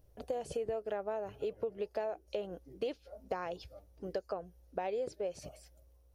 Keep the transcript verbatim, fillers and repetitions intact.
La parte ha sido grabada y publicada en deep dive punto com varias veces.